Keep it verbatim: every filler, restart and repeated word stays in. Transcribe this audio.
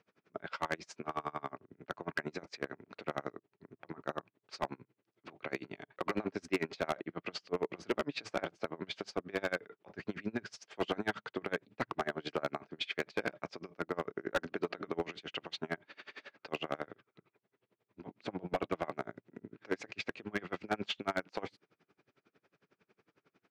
H jest na taką organizację, która pomaga psom w Ukrainie. Oglądam te zdjęcia i po prostu rozrywa mi się serce, bo myślę sobie o tych niewinnych stworzeniach, które i tak mają źle na tym świecie, a co do tego, jak gdyby do tego dołożyć jeszcze właśnie to, że są bombardowane. To jest jakieś takie moje wewnętrzne coś,